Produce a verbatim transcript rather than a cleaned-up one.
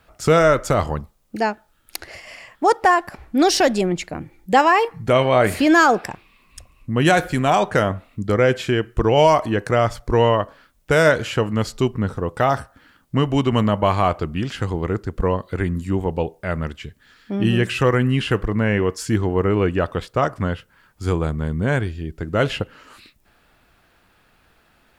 Це, це огонь. Да. Вот так. Ну що, Дімочка, давай? Давай. Фіналка. Моя фіналка, до речі, про якраз про те, що в наступних роках ми будемо набагато більше говорити про renewable energy. Mm-hmm. І якщо раніше про неї от всі говорили якось так, знаєш, зелена енергія і так далі,